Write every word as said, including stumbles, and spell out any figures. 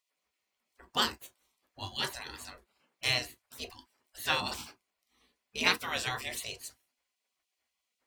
But what wasn't awesome is people. So you have to reserve your seats.